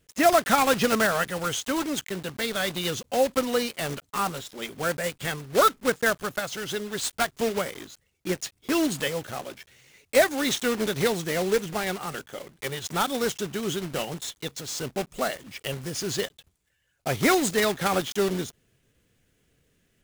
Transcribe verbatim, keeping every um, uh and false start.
Still a college in America where students can debate ideas openly and honestly, where they can work with their professors in respectful ways. It's Hillsdale College. Every student at Hillsdale lives by an honor code, and it's not a list of do's and don'ts. It's a simple pledge, and this is it. A Hillsdale College student is